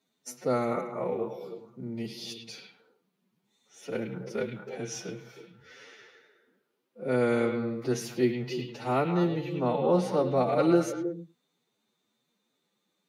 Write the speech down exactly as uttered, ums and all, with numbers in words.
Ist da auch nicht sein sein Passive. Ähm, deswegen Titan nehme ich mal aus, aber alles